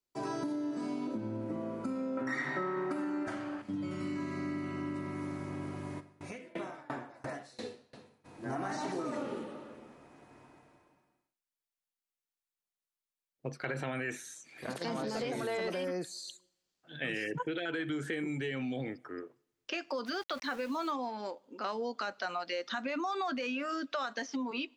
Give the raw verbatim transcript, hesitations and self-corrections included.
お疲れ様です。お疲れ様です。えー、釣られる宣伝文句。結構ずっと食べ物が多かったので、食べ物で言うと私も一